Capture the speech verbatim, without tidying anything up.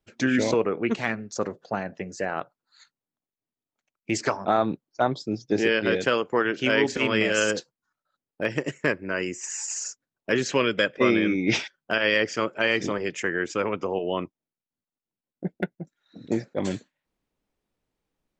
do sure. sort of we can sort of plan things out. He's gone. Um, Samson's disappeared. Yeah, I teleported. He I will be missed. Uh, nice. I just wanted that pun hey. in. I accidentally, I accidentally hit trigger, so I went the whole one. He's coming.